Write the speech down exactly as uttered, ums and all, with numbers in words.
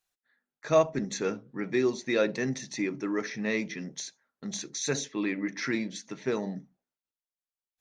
Carpenter reveals the identity of the Russian agents and successfully retrieves the film.